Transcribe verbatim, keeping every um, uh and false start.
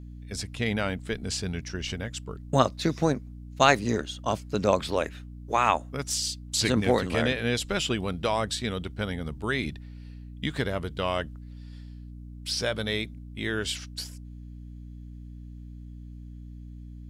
as a canine fitness and nutrition expert? Well, two point five years off the dog's life. Wow. That's significant. And especially when dogs, you know, depending on the breed, you could have a dog seven, eight years